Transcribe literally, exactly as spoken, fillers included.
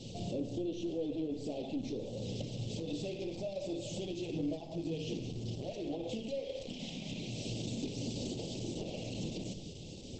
and finish it right here in side control. For the sake of the class, let's finish it in the mount position. Ready, one, two, go.